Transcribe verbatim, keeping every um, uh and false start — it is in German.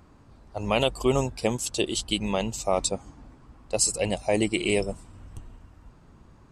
An meiner Krönung kämpfte ich gegen meinen Vater. Das ist eine heilige Ehre.